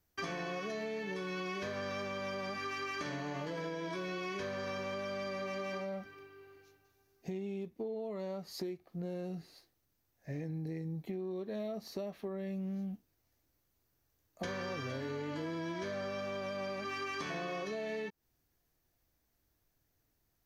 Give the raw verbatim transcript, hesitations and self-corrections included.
Hallelujah. He bore our sickness and endured our suffering. Alleluia.